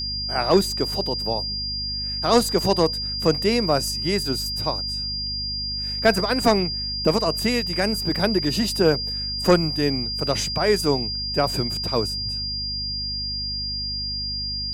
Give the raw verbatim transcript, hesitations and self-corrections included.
herausgefordert waren. Herausgefordert von dem, was Jesus tat. Ganz am Anfang, da wird erzählt die ganz bekannte Geschichte von, den, von der Speisung der fünftausend.